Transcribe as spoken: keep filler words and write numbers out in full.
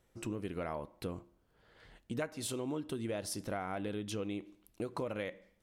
uno virgola otto. I dati sono molto diversi tra le regioni e occorre